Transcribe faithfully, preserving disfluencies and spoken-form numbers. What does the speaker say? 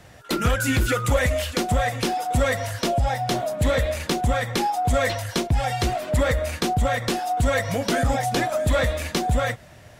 Not if you twerk, twerk, twerk, twerk, twerk, twerk, twerk, twerk, twerk, move it, twerk, twerk.